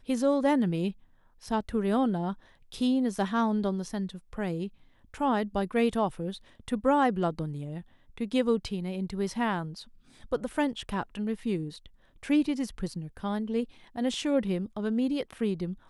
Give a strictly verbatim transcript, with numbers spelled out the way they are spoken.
His old enemy, Satouriona, keen as a hound on the scent of prey, tried by great offers to bribe Laudonnière to give Outinho into his hands, but the French captain refused, treated his prisoner kindly, and assured him of immediate freedom